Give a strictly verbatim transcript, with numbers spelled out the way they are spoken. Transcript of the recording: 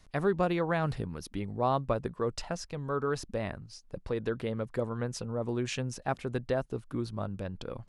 Everybody around him was being robbed by the grotesque and murderous bands that played their game of governments and revolutions after the death of Guzman Bento.